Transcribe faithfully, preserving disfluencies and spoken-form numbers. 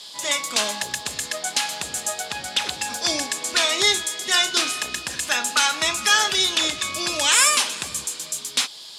Seco. Un pays de douce, fait pas même cabine. Ouah!